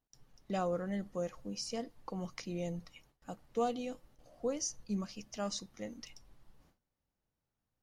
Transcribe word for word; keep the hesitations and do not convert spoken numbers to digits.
Laboró en el Poder Judicial como escribiente, actuario, juez y magistrado suplente.